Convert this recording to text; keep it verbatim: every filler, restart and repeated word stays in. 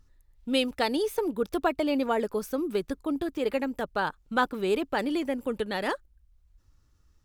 మేం కనీసం గుర్తుపట్టలేని వాళ్ళ కోసం వెతుక్కుంటూ తిరగడం తప్ప మాకు వేరే పని లేదనుకుంటున్నారా?